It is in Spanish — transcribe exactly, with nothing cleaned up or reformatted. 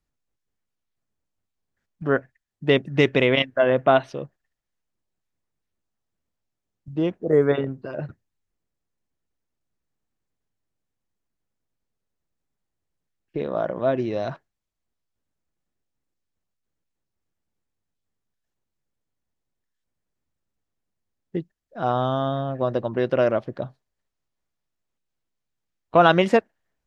Br- De, de preventa, de paso. De preventa. Qué barbaridad. Sí. Ah, cuando te compré otra gráfica. Con la mil setecientos.